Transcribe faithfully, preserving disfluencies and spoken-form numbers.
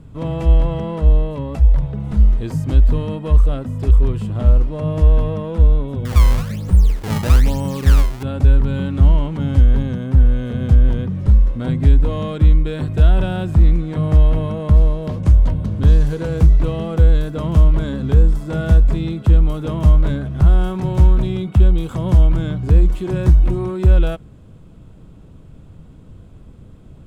بار اسم تو با خط خوش هر بار ما رو زده به نامت، مگه داریم بهتر از این یار؟ مهرت داره ادامه، لذتی که مدامه، همونی که میخوامه، ذکرت روی لب